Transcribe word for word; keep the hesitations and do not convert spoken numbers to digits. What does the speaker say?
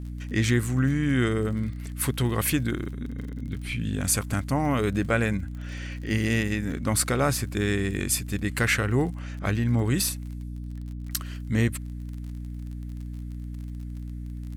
Et j'ai voulu euh, photographier de, depuis un certain temps euh, des baleines. Et dans ce cas-là, c'était, c'était des cachalots à l'île Maurice. Mais